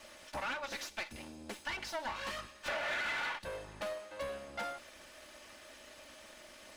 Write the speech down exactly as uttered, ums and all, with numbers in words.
what I was expecting. Thanks a lot.